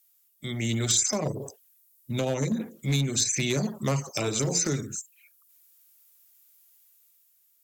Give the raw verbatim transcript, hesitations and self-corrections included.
minus v. neun minus vier macht also fünf.